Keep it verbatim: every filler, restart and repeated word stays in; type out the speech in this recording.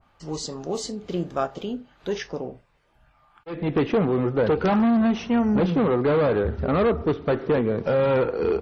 восемь восемь три два три точка ру. Это ни о чем будем ждать. Так а мы начнем... Начнем разговаривать, а народ пусть подтягивает.